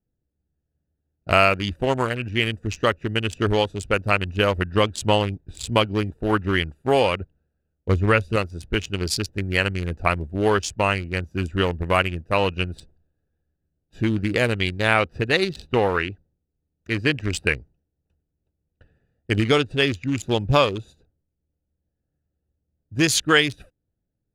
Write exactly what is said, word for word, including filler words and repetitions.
Uh, the former Energy and Infrastructure Minister, who also spent time in jail for drug smuggling, smuggling, forgery, and fraud, was arrested on suspicion of assisting the enemy in a time of war, spying against Israel, and providing intelligence to the enemy. Now, today's story is interesting. If you go to today's Jerusalem Post, disgraced